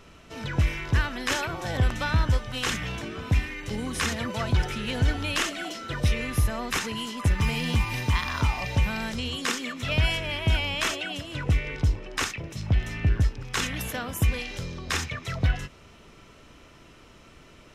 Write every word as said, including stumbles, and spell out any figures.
I'm in love with a bumblebee. Ooh, slim boy, you killing me. But you so sweet to me. Oh, honey, yeah. You so sweet.